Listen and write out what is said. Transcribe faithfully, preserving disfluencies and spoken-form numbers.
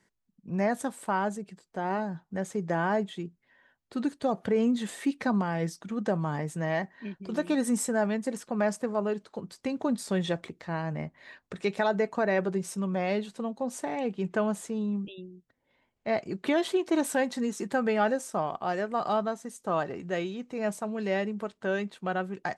nessa fase que tu tá, nessa idade, tudo que tu aprende fica mais, gruda mais, né? Todos Uhum. aqueles ensinamentos, eles começam a ter valor e tu, con- tu tem condições de aplicar, né? Porque aquela decoreba do ensino médio, tu não consegue. Então, assim, Sim. é, e o que eu achei interessante nisso, e também, olha só, olha a no- a nossa história. E daí tem essa mulher importante, maravilhosa.